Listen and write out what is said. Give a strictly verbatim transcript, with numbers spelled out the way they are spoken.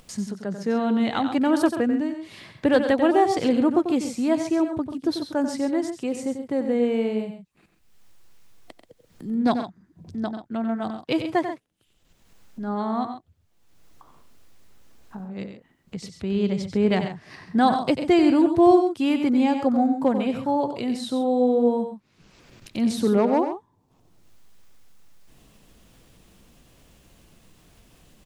en sus canciones, aunque no me sorprende. Pero ¿te acuerdas el grupo que sí hacía un poquito sus canciones? Que es este de... No, no, no, no, no. Esta... No. A ver, espera, espera. No, este grupo que tenía como un conejo en su... en su logo.